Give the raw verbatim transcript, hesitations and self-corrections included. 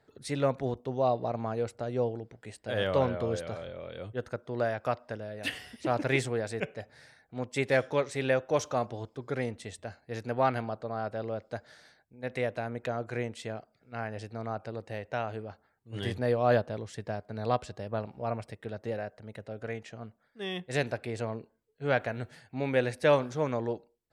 Silloin on puhuttu vaan varmaan jostain joulupukista ja joo, tontuista, joo, joo, joo. jotka tulee ja kattelee ja saat risuja sitten. Mutta siitä ei ole, sille ei ole koskaan puhuttu Grinchistä. Ja sitten ne vanhemmat on ajatellut, että ne tietää mikä on Grinch ja näin. Ja sitten ne on ajatellut, että hei, tää on hyvä. Mutta niin. ne ei ole ajatellut sitä, että ne lapset ei varmasti kyllä tiedä, että mikä toi Grinch on. Niin. Ja sen takia se on hyökännyt. Mun mielestä se on, se on ollut